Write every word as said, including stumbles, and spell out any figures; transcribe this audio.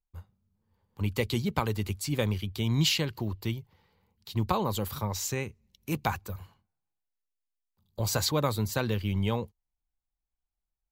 On est accueilli par le détective américain Michel Côté, qui nous parle dans un français épatant. On s'assoit dans une salle de réunion